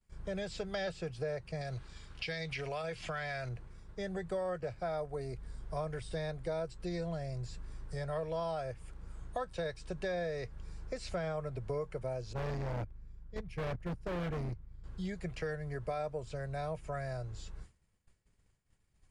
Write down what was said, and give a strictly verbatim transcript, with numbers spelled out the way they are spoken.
And it's a message that can change your life, friend, in regard to how we understand God's dealings in our life. Our text today is found in the book of Isaiah in chapter thirty. You can turn in your Bibles there now, friends.